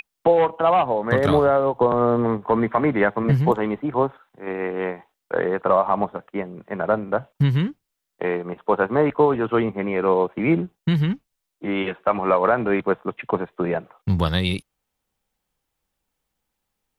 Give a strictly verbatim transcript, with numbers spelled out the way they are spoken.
Por trabajo, me Por he trabajo. mudado con, con mi familia, con mi uh-huh. esposa y mis hijos. Eh, eh, trabajamos aquí en, en Aranda. Uh-huh. Eh, mi esposa es médico, yo soy ingeniero civil. Uh-huh. Y estamos laborando y pues los chicos estudiando. Bueno, y